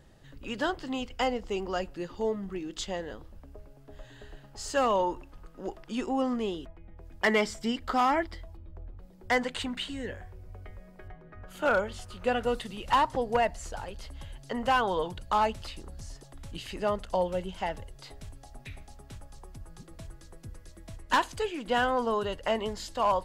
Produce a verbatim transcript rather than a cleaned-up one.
You don't need anything like the homebrew channel. So you will need an S D card and a computer. First, you're gonna go to the Apple website and download iTunes if you don't already have it. After you download it and installed